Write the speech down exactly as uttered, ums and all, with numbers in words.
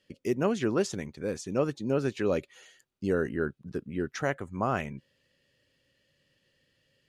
it knows you're listening to this. It knows that you knows that you're like your your the, your track of mind.